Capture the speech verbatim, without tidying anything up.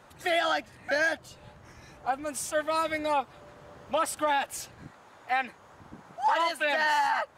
Felix, bitch! I've been surviving uh, muskrats and what dolphins. Is that?